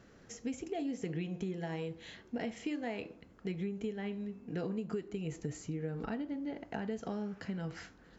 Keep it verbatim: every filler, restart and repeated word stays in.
Basically I use the green tea line, but I feel like the green tea line, the only good thing is the serum. Other than that, others all kind of